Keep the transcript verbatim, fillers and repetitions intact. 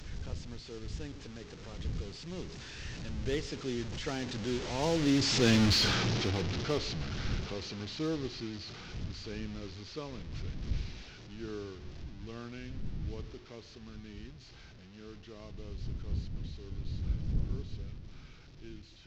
customer service thing to make the project go smooth. And basically you're trying to do all these things to help the customer. Customer service is the same as the selling thing. You're learning what the customer needs, and your job as the customer service person is